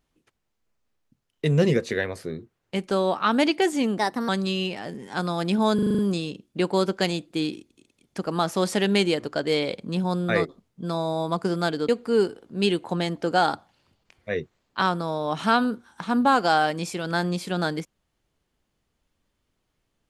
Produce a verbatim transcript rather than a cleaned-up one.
え、何が違います？えっと、アメリカ人がたまに、あ、あの、日本に旅行とかに行って、とか、まあ、ソーシャルメディアとかで、日本の、はい。のマクドナルド、よく見るコメントが、はい。あの、ハン、ハンバーガーにしろ何にしろなんです。